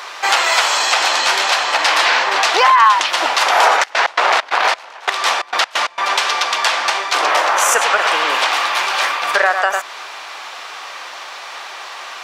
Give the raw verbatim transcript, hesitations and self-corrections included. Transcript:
Seperti ini, beratas